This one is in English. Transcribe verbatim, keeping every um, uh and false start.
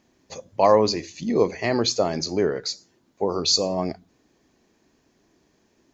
borrows a few of Hammerstein's lyrics for her song